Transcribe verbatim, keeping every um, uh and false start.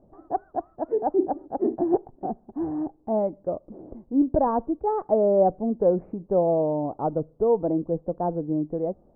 Ecco, in pratica è appunto è uscito ad ottobre, in questo caso Genitori